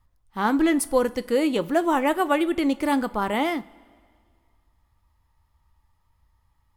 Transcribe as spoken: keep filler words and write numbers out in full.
Ambulance போறதுக்கு எவ்வளவு அழகா வழி விட்டு நிக்கறாங்க பாரேன்.